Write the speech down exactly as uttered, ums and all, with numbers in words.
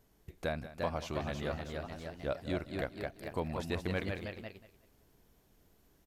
erittäin pahasuinen ja, ja, ja jyrkkä kommunisti. Ehkä merkit